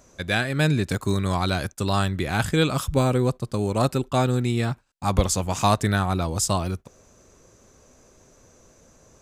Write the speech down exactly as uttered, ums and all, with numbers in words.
دائما لتكونوا على اطلاع بآخر الأخبار والتطورات القانونية عبر صفحاتنا على وسائل التواصل